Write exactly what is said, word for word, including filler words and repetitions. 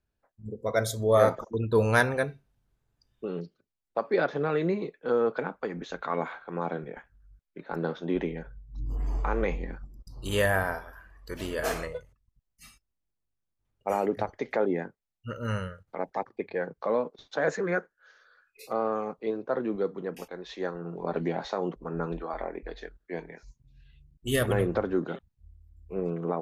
merupakan sebuah Ya, keuntungan kan. hmm. Tapi Arsenal ini eh, kenapa ya bisa kalah kemarin ya di kandang sendiri ya? Aneh ya. Iya, itu dia aneh. Kalah adu taktik kali ya. Mm-mm. Kalah taktik ya. Kalau saya sih lihat eh, Inter juga punya potensi yang luar biasa untuk menang juara Liga Champions ya. Iya Karena benar. Inter juga hmm,